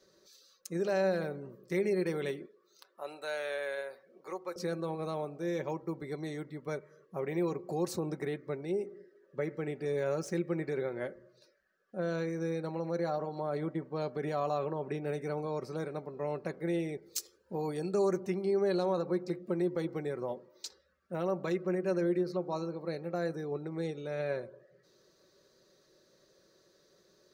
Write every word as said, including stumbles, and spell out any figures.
இதில் தேநீர் இடைவேளை அந்த குரூப்பை சேர்ந்தவங்க தான் வந்து how to become a YouTuber அப்படின்னு ஒரு கோர்ஸ் வந்து க்ரியேட் பண்ணி பை பண்ணிவிட்டு அதாவது சேல் பண்ணிகிட்டு இருக்காங்க. இது நம்மளை மாதிரி ஆர்வமாக யூடியூப்பை பெரிய ஆளாகணும் அப்படின்னு நினைக்கிறவங்க ஒரு சிலர் என்ன பண்ணுறோம், டக்குனி ஓ எந்த ஒரு திங்கிங்குமே இல்லாமல் அதை போய் கிளிக் பண்ணி பை பண்ணிடுறோம். அதனால் பை பண்ணிவிட்டு அந்த வீடியோஸ்லாம் பார்த்ததுக்கப்புறம் என்னடா இது ஒன்றுமே இல்லை,